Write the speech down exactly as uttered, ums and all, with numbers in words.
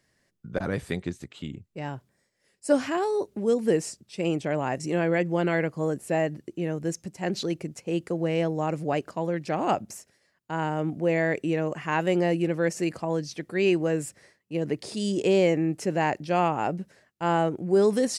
that I think is the key. Yeah. So how will this change our lives? You know, I read one article that said, you know, this potentially could take away a lot of white collar jobs um, where, you know, having a university college degree was, you know, the key in to that job. Um, will this